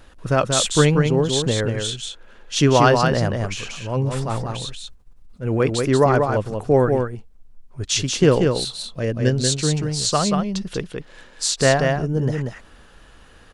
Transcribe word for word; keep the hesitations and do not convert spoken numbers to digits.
Without, Without springs, springs or, or snares, snares, she lies, she lies in ambush, ambush among the flowers, flowers and awaits, awaits the arrival, the arrival of the quarry, quarry which she kills, kills by administering a scientific stab in the neck.